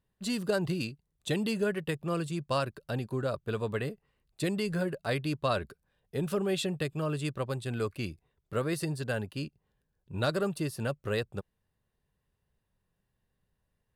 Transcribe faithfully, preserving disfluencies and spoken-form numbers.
Rajiv Gandhi Chandigarh technology park అని కూడా పిలువబడే Chandigarh IT park, information technology ప్రపంచంలోకి ప్రవేశించడానికి నగరం చేసిన ప్రయత్నం.